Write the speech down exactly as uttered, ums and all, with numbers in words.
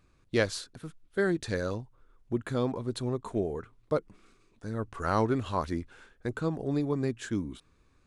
Yes, if a fairy tale would come of its own accord, but they are proud and haughty, and come only when they choose.